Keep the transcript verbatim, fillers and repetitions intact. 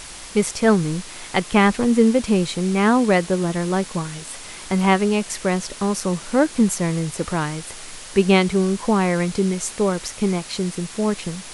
Miss Tilney, at Catherine's invitation, now read the letter likewise, and having expressed also her concern and surprise, began to inquire into Miss Thorpe's connections and fortune.